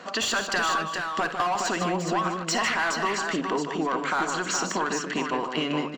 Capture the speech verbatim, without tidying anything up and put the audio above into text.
to shut down, but also you want to have those people who are positive, supportive people in